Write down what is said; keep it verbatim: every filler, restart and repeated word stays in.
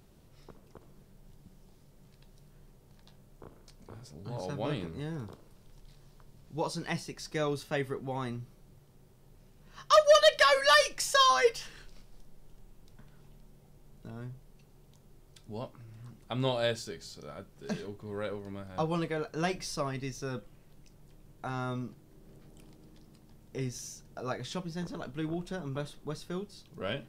That's a lot of wine. Yeah. What's an Essex girl's favourite wine? I want to go lakeside! No. What? I'm not Essex. So I, it'll go right over my head. I want to go... Lakeside is a... Um... Is like a shopping centre, like Blue Water and West, Westfields. Right.